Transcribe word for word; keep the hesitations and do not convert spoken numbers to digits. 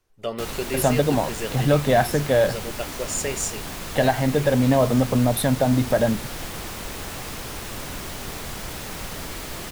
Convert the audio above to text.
Interesante como qué es lo que hace que, que la gente termine votando por una opción tan diferente.